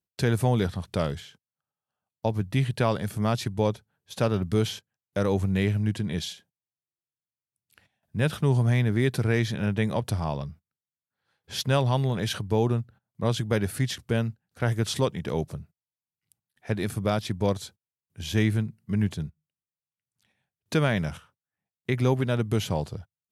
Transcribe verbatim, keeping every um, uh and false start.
telefoon ligt nog thuis. Op het digitale informatiebord staat dat de bus er over negen minuten is. Net genoeg om heen en weer te racen en het ding op te halen. Snel handelen is geboden, maar als ik bij de fiets ben, krijg ik het slot niet open. Het informatiebord zeven minuten. Te weinig. Ik loop weer naar de bushalte.